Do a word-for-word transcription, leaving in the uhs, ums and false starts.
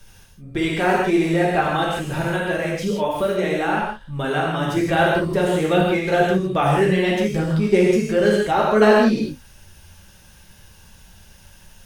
बेकार केलेल्या कामात सुधारणा करायची ऑफर द्यायला मला माझी कार तुमच्या सेवा केंद्रातून बाहेर नेण्याची धमकी द्यायची गरज का पडावी?